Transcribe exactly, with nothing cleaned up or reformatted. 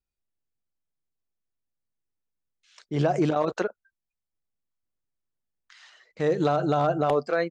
Y la, y la otra, que la, la, la otra